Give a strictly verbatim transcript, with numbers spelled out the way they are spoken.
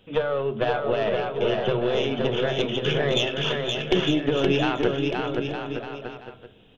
Go that way. It's a way different experience if you go the opposite.